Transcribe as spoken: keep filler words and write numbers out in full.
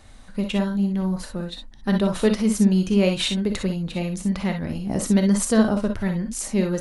took a journey northward, and offered his mediation between James and Henry as minister of a prince who was